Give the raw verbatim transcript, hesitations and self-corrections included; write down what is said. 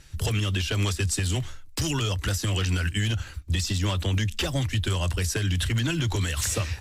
première des Chamois cette saison, pour l'heure placée en Régional un. Décision attendue quarante-huit heures après celle du tribunal de commerce.